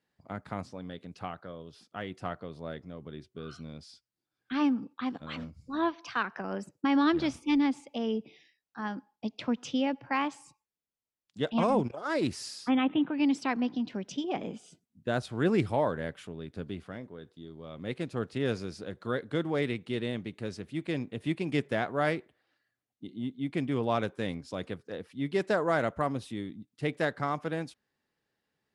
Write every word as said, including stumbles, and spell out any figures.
I'm constantly making tacos. I eat tacos like nobody's business. I'm I've, uh, I love tacos. My mom yeah. just sent us a um, a tortilla press. Yeah. And, oh, nice. And I think we're going to start making tortillas. That's really hard, actually, to be frank with you. Uh, making tortillas is a great, good way to get in, because if you can, if you can get that right, you, you can do a lot of things. Like if, if you get that right, I promise you, take that confidence,